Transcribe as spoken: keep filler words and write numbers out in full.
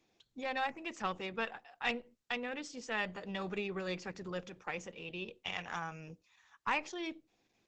Yeah, no, I think it's healthy, but I I noticed you said that nobody really expected Lyft to price at eighty, and um, I actually